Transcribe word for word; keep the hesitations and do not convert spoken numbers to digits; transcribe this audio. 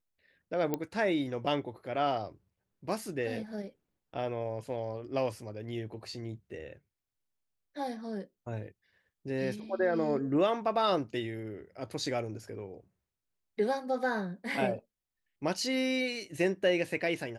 だから僕、タイのバンコクからバスで、はいはい。あの、その、ラオスまで入国しに行って、はいはい。はい。で、そこで、あの、ええ、ルアンババーンっていうあ都市があるんですけど、ルワンババーン。ははい。い。街全体が世界遺産に